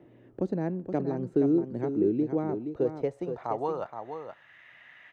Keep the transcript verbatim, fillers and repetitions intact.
เพราะฉะนั้นกำลังซื้อนะครับหรือเรียกว่า purchasing power